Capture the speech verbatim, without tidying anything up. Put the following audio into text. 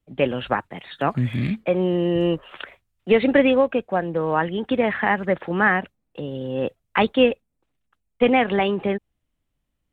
de los vapers, ¿no? Uh-huh. En, yo siempre digo que cuando alguien quiere dejar de fumar, eh, hay que tener la intención